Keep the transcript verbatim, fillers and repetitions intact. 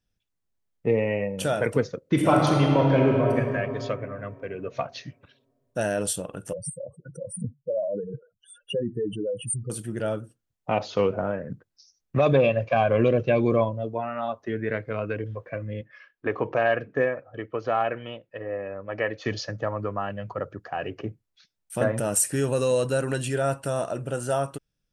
E per Certo. questo ti faccio un in bocca al lupo anche a te, che so che non è un periodo facile. Eh, lo so, è tosto, è tosto. Però va bene. C'è di peggio, dai, ci sono cose più gravi. Assolutamente. Va bene, caro, allora ti auguro una buona notte. Io direi che vado a rimboccarmi le coperte, a riposarmi e magari ci risentiamo domani ancora più carichi. Ok? Fantastico, io vado a dare una girata al brasato